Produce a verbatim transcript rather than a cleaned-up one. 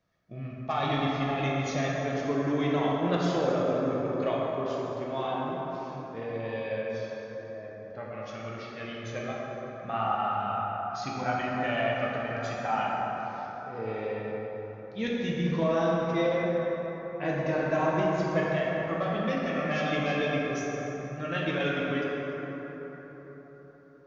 un paio di finali di Champions con lui, no, una sola per lui purtroppo, il suo ultimo anno, eh, eh, purtroppo non siamo riusciti a vincerla, ma sicuramente hai fatto bene a citarlo. Eh, io ti dico anche Edgar Davids, perché probabilmente non è a livello di questi, non è a livello di questi